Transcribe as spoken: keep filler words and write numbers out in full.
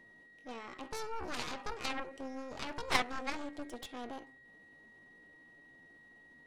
Yeah, I think like I think I would be I think I would be very happy to try that.